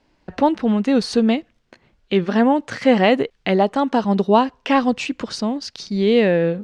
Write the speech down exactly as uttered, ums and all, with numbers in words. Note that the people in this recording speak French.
La pente pour monter au sommet est vraiment très raide. Elle atteint par endroits quarante-huit pour cent, ce qui est euh,